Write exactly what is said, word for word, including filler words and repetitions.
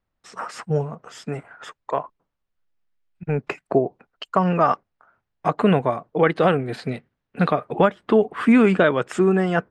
あ、そうなんですね。そっか。うん、結構、期間が空くのが割とあるんですね。なんか、割と冬以外は通年やっ